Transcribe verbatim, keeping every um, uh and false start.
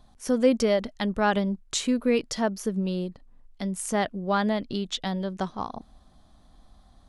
So they did, and brought in two great tubs of mead, and set one at each end of the hall.